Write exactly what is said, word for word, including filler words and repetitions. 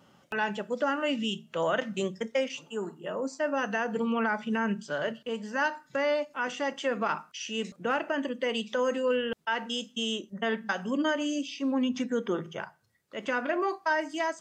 La începutul anului viitor, din câte știu eu, se va da drumul la finanțări exact pe așa ceva și doar pentru teritoriul Aditii Delta Dunării și municipiul Tulcea. Deci avem ocazia